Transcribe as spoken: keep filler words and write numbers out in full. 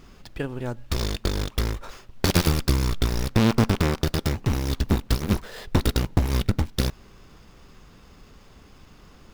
Первый ряд.